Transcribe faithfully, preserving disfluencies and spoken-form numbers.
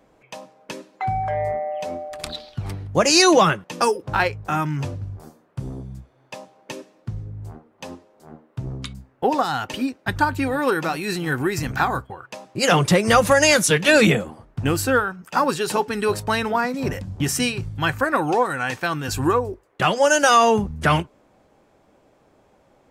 What do you want? Oh, I, um... Hola, Pete. I talked to you earlier about using your Virizion Power Core. You don't take no for an answer, do you? No, sir. I was just hoping to explain why I need it. You see, my friend Aurora and I found this ro- Don't want to know. Don't